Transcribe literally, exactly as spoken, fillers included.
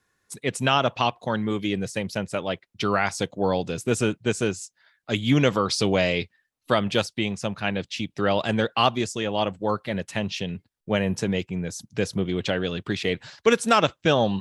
it's not a popcorn movie in the same sense that like Jurassic World is. This is this is a universe away from just being some kind of cheap thrill. And there obviously a lot of work and attention went into making this this movie, which I really appreciate. But it's not a film